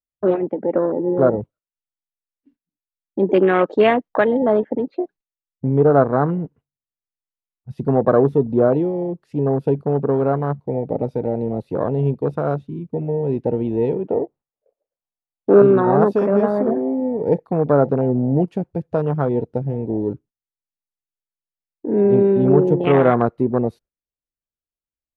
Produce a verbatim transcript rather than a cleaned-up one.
obviamente, pero digo, Claro. en tecnología, ¿cuál es la diferencia? Mira la RAM, así como para uso diario, si no usáis como programas como para hacer animaciones y cosas así, como editar video y todo. Si no No, no haces creo, la verdad. eso, es como para tener muchas pestañas abiertas en Google. Y, y muchos Mm, ya. programas, tipo, no sé,